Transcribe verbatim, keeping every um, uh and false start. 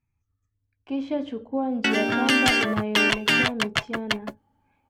Kisha chukua njia panda inayoelekea Mityana.